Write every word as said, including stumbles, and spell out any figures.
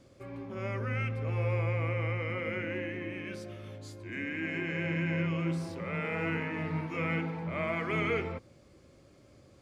Paradise, still saying that paradise.